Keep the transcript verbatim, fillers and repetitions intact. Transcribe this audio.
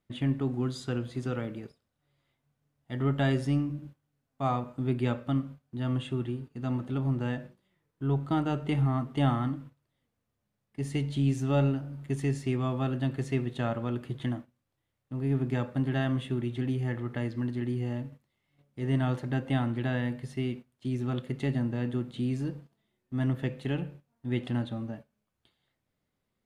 attention to goods, services or ideas. Advertising ਭਾਵ ਵਿਗਿਆਪਨ ਜਾਂ ਮਸ਼ਹੂਰੀ, ਇਹਦਾ ਮਤਲਬ ਹੁੰਦਾ ਹੈ ਲੋਕਾਂ ਦਾ ਧਿਆਨ ਧਿਆਨ ਕਿਸੇ ਚੀਜ਼ ਵੱਲ, ਕਿਸੇ ਸੇਵਾ ਵੱਲ ਜਾਂ ਕਿਸੇ ਵਿਚਾਰ ਵੱਲ ਖਿੱਚਣਾ। ਕਿਉਂਕਿ ਵਿਗਿਆਪਨ ਜਿਹੜਾ ਹੈ, ਮਸ਼ਹੂਰੀ ਜਿਹੜੀ ਹੈ, ਐਡਵਰਟਾਈਜ਼ਮੈਂਟ ਜਿਹੜੀ ਹੈ, ਇਹਦੇ ਨਾਲ ਸਾਡਾ ਧਿਆਨ ਜਿਹੜਾ ਹੈ ਕਿਸੇ ਚੀਜ਼ ਵੱਲ ਖਿੱਚਿਆ ਜਾਂਦਾ ਹੈ ਜੋ ਚੀਜ਼ ਮੈਨੂਫੈਕਚਰਰ ਵੇਚਣਾ ਚਾਹੁੰਦਾ ਹੈ।